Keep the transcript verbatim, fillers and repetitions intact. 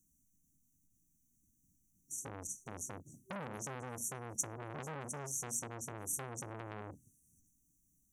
是是是，那你们现在是教练，就是你在实习的时候，你是教练吗？